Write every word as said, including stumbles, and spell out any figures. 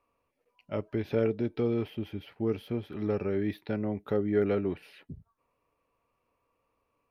A pesar de todos sus esfuerzos, la revista nunca vio la luz.